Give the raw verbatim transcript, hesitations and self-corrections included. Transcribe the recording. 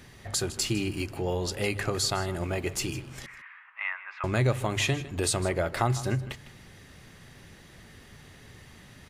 x of t equals a cosine omega t. And this omega function, this omega constant,